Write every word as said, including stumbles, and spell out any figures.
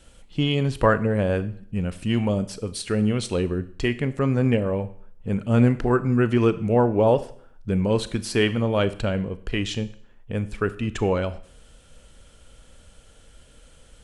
He and his partner had, in a few months of strenuous labor, taken from the narrow and unimportant rivulet more wealth than most could save in a lifetime of patient and thrifty toil.